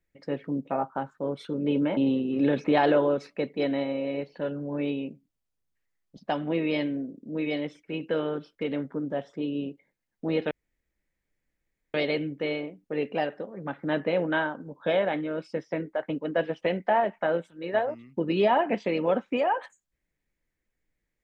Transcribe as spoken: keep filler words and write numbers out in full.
Esto es un trabajazo sublime y los diálogos que tiene son muy, están muy bien, muy bien escritos, tiene un punto así muy reverente, porque claro, tú, imagínate una mujer, años sesenta, cincuenta, sesenta, Estados Unidos, uh-huh. judía, que se divorcia